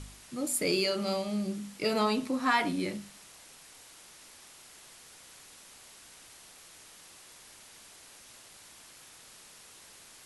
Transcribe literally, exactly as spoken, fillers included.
Não sei, eu não, eu não empurraria.